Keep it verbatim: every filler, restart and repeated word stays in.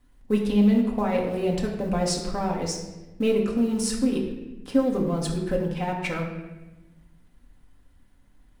We came in quietly and took them by surprise, made a clean sweep, killed the ones we couldn't capture.